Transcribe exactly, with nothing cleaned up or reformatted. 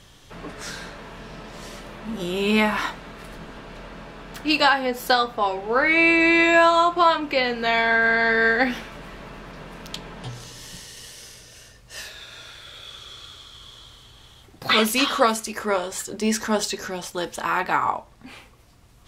Yeah. He got himself a real pumpkin there. Cause these crusty crust, these crusty crust lips I got.